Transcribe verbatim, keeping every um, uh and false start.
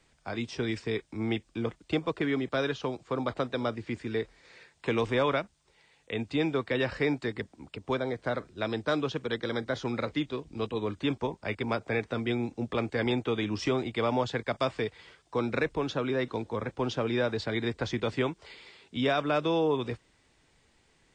ha dicho, dice, mi, los tiempos que vio mi padre son, fueron bastante más difíciles que los de ahora. Entiendo que haya gente que, que puedan estar lamentándose, pero hay que lamentarse un ratito, no todo el tiempo. Hay que mantener también un planteamiento de ilusión y que vamos a ser capaces, con responsabilidad y con corresponsabilidad, de salir de esta situación. Y ha hablado de